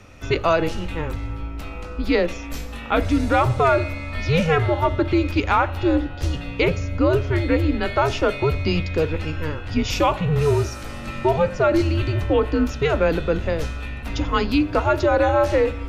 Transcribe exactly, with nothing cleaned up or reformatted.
से आ रही हैं। यस, अर्जुन रामपाल ये है मोहब्बतें के एक्टर की एक्स गर्लफ्रेंड रही नताशा को डेट कर रहे हैं। ये शॉकिंग न्यूज बहुत सारे लीडिंग पोर्टल्स पे अवेलेबल है, जहां ये कहा जा रहा है